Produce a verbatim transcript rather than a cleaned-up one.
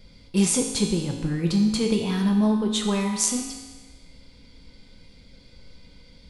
Is it to be a burden to the animal which wears it?